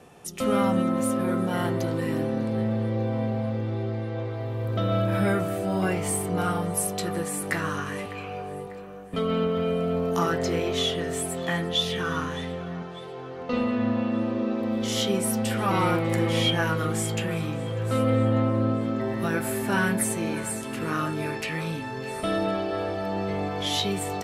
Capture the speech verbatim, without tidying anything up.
strums her mandolin. Her voice mounts to the sky, audacious and shy. She's trod the shallow streams where fancies drown your dreams. She's